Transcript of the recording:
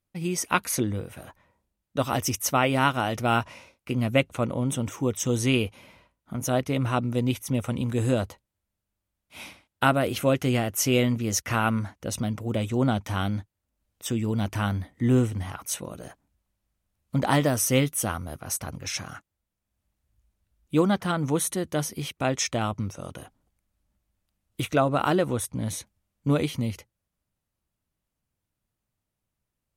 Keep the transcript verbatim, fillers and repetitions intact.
Er hieß Axel Löwe. Doch als ich zwei Jahre alt war, ging er weg von uns und fuhr zur See, und seitdem haben wir nichts mehr von ihm gehört. Aber ich wollte ja erzählen, wie es kam, dass mein Bruder Jonathan zu Jonathan Löwenherz wurde. Und all das Seltsame, was dann geschah. Jonathan wusste, dass ich bald sterben würde. Ich glaube, alle wussten es, nur ich nicht.